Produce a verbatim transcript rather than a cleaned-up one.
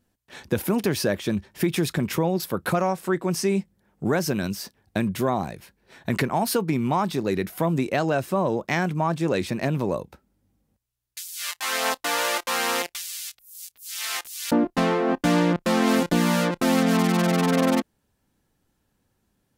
The filter section features controls for cutoff frequency, resonance, and drive, and can also be modulated from the L F O and modulation envelope.